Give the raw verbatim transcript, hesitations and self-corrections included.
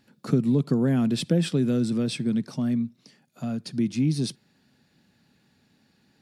could look around, especially those of us who are going to claim uh, to be Jesus